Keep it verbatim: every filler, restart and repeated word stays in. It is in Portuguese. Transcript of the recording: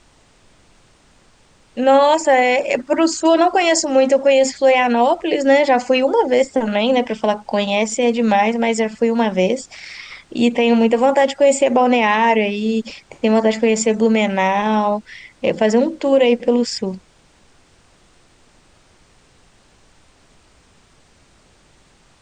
Nossa, é, é, pro sul eu não conheço muito, eu conheço Florianópolis, né? Já fui uma vez também, né? Pra falar que conhece é demais, mas já fui uma vez. E tenho muita vontade de conhecer Balneário aí, tenho vontade de conhecer Blumenau, é, fazer um tour aí pelo sul.